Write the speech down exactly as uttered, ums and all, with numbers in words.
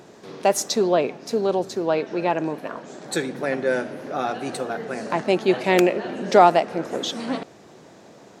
That's too late. Too little, too late. We got to move now. So you plan to uh, veto that plan? I think you can draw that conclusion.